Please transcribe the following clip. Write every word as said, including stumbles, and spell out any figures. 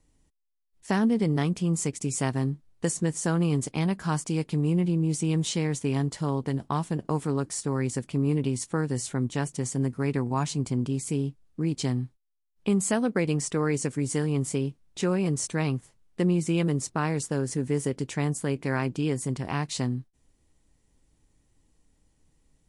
Founded in nineteen sixty-seven, the Smithsonian's Anacostia Community Museum shares the untold and often overlooked stories of communities furthest from justice in the greater Washington, D C region. In celebrating stories of resiliency, joy, and strength, the museum inspires those who visit to translate their ideas into action.